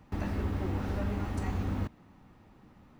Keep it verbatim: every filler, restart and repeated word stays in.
แต่คือปู่ก็ไม่เข้าใจ